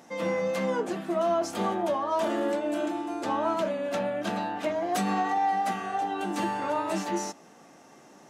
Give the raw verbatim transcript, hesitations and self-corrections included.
Across the water, water, hands across the sea.